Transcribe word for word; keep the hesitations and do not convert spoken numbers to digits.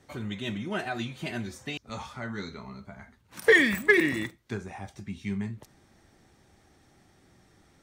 from the beginning, but you want to act like you can't understand. Ugh, I really don't want to pack. Feed me! Does it have to be human?